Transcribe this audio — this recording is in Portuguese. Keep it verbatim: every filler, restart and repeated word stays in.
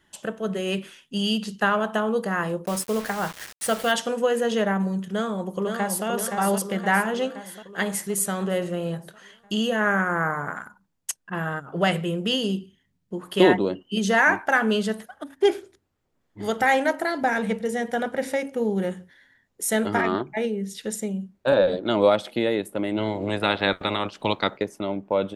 para poder ir de tal a tal lugar. Eu posso colocar lá. Só que eu acho que eu não vou exagerar muito, não. Eu vou colocar não, só vou colocar a só hospedagem, a inscrição do evento e a, a, o Airbnb, porque Tudo, é. aí já, para mim, já tá, vou estar indo a trabalho, representando a prefeitura, sendo pago Aham. para isso, tipo assim. É, não, eu acho que é isso. Também não, não exagera na hora de colocar, porque senão pode